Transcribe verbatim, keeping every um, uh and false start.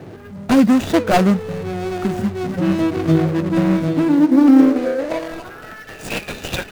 Haydi hoşça kalın kızım.